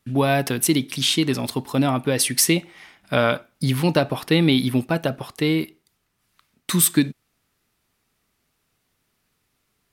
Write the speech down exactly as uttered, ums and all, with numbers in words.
boîtes, tu sais, les clichés des entrepreneurs un peu à succès, euh, ils vont t'apporter, mais ils vont pas t'apporter tout ce que